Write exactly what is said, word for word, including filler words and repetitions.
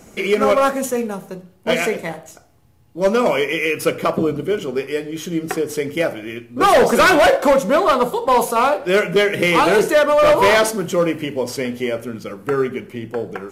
You know no, what? I'm not going to say nothing. Let's say cats. Well, no, it, it's a couple individual, and you shouldn't even say it's Saint Catherine. It, no, because I like Coach Miller on the football side. They're, they're, hey, I understand Miller a lot. The vast majority of people at Saint Catherine's are very good people. They're